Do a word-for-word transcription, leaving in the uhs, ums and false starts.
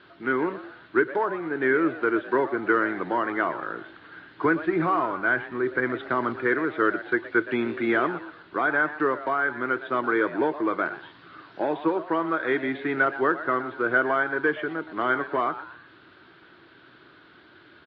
Noon, reporting the news that is broken during the morning hours. Quincy Howe, nationally famous commentator, is heard at six fifteen p.m., right after a five-minute summary of local events. Also from the A B C network comes the headline edition at nine o'clock.